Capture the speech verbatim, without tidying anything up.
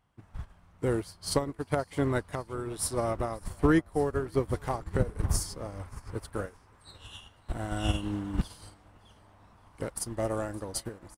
There's sun protection that covers uh, about three quarters of the cockpit. It's uh, it's great. And get some better angles here.